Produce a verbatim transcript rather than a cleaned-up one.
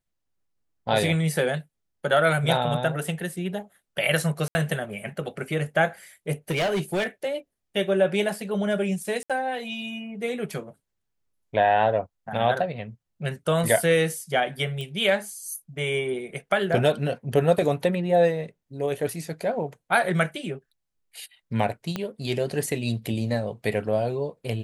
Ah, Así que ya. ni se ven. Pero ahora las mías, como están Nah. recién creciditas, pero son cosas de entrenamiento, pues prefiero estar estriado y fuerte que con la piel así como una princesa y de ahí lucho, pues. Claro. No, está Claro. bien. Ya. Entonces, ya, y en mis días de Pero espalda, no, no, pero no te conté mi día de los ejercicios que hago. ah, el martillo. Martillo y el otro es el inclinado, pero lo hago en